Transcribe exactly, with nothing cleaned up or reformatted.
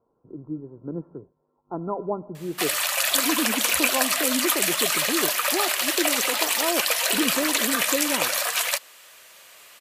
in Jesus' ministry. And not once did Jesus say, you misunderstood completely. What? You didn't say that? No, he didn't say, he didn't say that.